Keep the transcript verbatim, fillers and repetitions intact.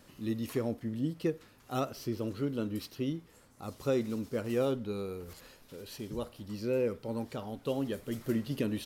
les différents publics à ces enjeux de l'industrie. Après une longue période, euh, c'est Édouard qui disait, pendant quarante ans, il n'y a pas eu de politique industrielle.